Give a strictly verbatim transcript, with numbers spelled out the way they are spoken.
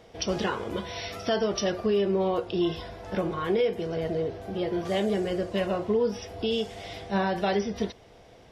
O dramama. Sada očekujemo i romane, bila je jedna, jedna zemlja, Meda peva bluz i a, dvadeset